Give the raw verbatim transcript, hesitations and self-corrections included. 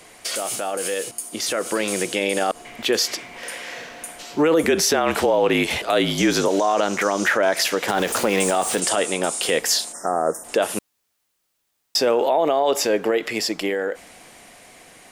stuff out of it. You start bringing the gain up. Just really good sound quality. I use it a lot on drum tracks for kind of cleaning up and tightening up kicks. Uh, definitely. So all in all, it's a great piece of gear.